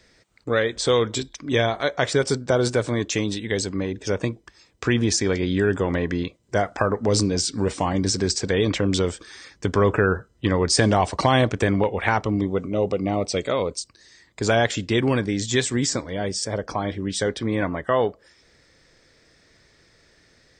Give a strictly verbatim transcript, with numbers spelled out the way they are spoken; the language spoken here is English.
Right. So just, yeah, actually that's a, that is definitely a change that you guys have made, because I think previously, like a year ago, maybe that part wasn't as refined as it is today in terms of the broker, you know, would send off a client, but then what would happen, we wouldn't know. But now it's like, oh, it's because I actually did one of these just recently. I had a client who reached out to me and I'm like, oh,